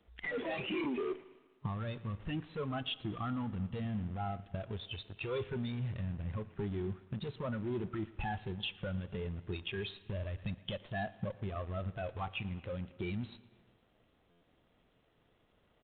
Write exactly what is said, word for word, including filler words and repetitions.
Thank you. All right. Well, thanks so much to Arnold and Dan and Rob. That was just a joy for me, and I hope for you. I just want to read a brief passage from A Day in the Bleachers that I think gets at what we all love about watching and going to games.